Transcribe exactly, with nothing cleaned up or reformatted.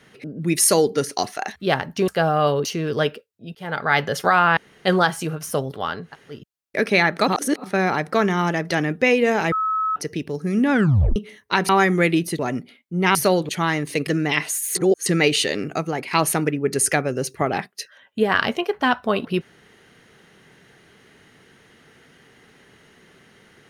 we've sold this offer. Yeah, do go to, like, you cannot ride this ride unless you have sold one, at least. Okay, I've got this offer, I've gone out, I've done a beta, I've to people who know me, I've, now I'm ready to one. Now sold, try and think the mass automation of, like, how somebody would discover this product. Yeah, I think at that point, people